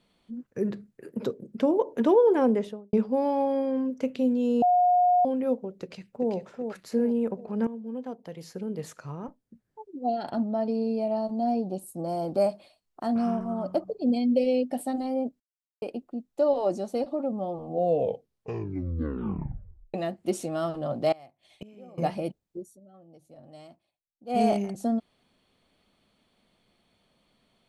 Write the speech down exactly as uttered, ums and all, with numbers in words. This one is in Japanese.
どどどうなんでしょう。日本的にホルモン療法って結構普通に行うものだったりするんですか？はあんまりやらないですね。で、あの、やっぱり年齢重ねていくと、女性ホルモンをなってしまうので、量が減ってしまうんですよね。で、えその